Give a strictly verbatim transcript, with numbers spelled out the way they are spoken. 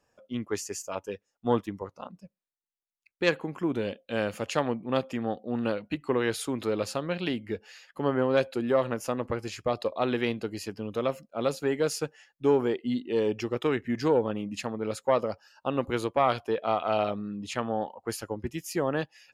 in quest'estate molto importante. Per concludere, eh, facciamo un attimo un piccolo riassunto della Summer League. Come abbiamo detto, gli Hornets hanno partecipato all'evento che si è tenuto alla, a Las Vegas, dove i eh, giocatori più giovani, diciamo, della squadra hanno preso parte a, a diciamo, questa competizione.